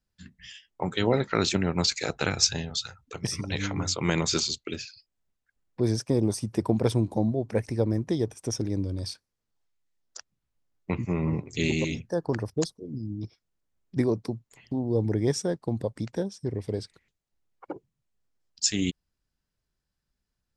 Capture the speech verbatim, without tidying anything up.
Aunque igual Carlos junior no se queda atrás, ¿eh? O sea, también maneja Sí, más o menos esos precios. pues es que lo- si te compras un combo prácticamente ya te está saliendo en eso. Ujú. Tu Y papita con refresco y digo, tu, tu hamburguesa con papitas y refresco. sí,